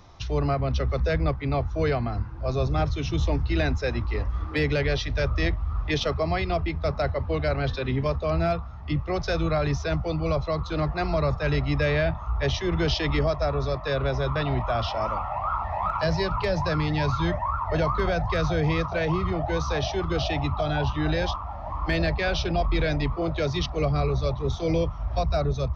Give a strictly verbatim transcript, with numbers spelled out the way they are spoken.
formában csak a tegnapi nap folyamán, azaz március huszonkilencedikén véglegesítették, és csak a mai napig iktatták a polgármesteri hivatalnál, így procedurális szempontból a frakciónak nem maradt elég ideje egy sürgősségi határozattervezet benyújtására. Ezért kezdeményezzük, hogy a következő hétre hívjunk össze egy sürgősségi tanácsgyűlést, melynek első napirendi pontja az iskolahálózatról szóló határozat